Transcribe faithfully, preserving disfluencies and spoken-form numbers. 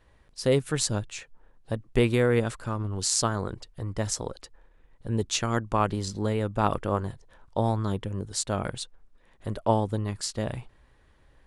Save for such, that big area of common was silent and desolate, and the charred bodies lay about on it all night under the stars, and all the next day.